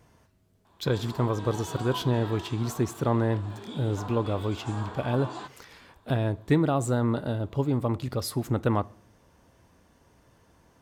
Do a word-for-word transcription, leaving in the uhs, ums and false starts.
Cześć, witam Was bardzo serdecznie. Wojciech Gil z tej strony, z bloga wojciech gil kropka p l. Tym razem powiem Wam kilka słów na temat